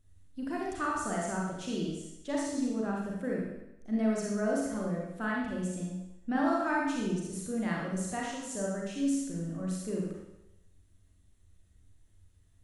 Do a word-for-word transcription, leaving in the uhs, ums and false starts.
You cut a top slice off the cheese, just as you would off the fruit, and there was a rose-colored, fine-tasting, mellow hard cheese to spoon out with a special silver cheese spoon or scoop.